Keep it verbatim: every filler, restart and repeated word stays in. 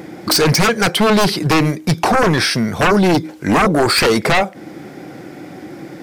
Es enthält natürlich den ikonischen Holy Logo Shaker.